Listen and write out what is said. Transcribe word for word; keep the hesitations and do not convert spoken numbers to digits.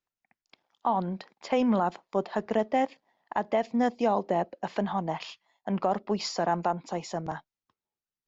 Ond teimlaf fod hygrededd a defnyddioldeb y ffynhonnell yn gorbwyso'r anfantais yma.